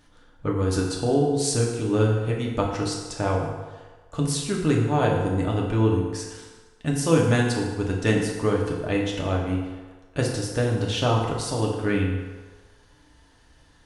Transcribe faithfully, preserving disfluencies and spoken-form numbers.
arose a tall, circular, heavy-buttressed tower, considerably higher than the other buildings, and so mantled with a dense growth of aged ivy as to stand a shaft of solid green.